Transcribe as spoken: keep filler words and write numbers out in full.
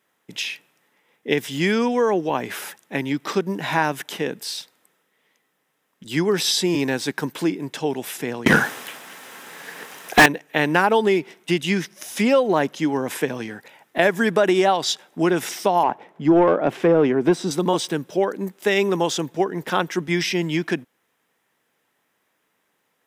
If you were a wife and you couldn't have kids, you were seen as a complete and total failure. And, and not only did you feel like you were a failure, everybody else would have thought you're a failure. This is the most important thing, the most important contribution you could